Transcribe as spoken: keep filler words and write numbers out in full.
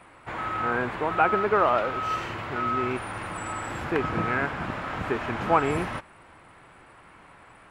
And it's going back in the garage in the station here. Station twenty.